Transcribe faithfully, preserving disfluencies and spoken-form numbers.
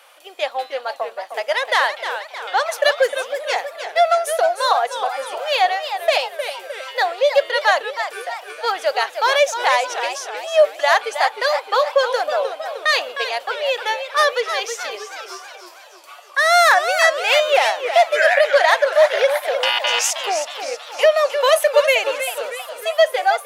Interrompe uma conversa agradável. Vamos pra cozinha? Eu não sou uma ótima cozinheira. Gente, não ligue pra bagunça. Vou jogar fora as cascas e o prato está tão bom quanto novo. Aí vem a comida, ovos mestiços. Ah, minha meia! Eu tenho procurado por isso. Desculpe, eu não posso comer isso. Se você não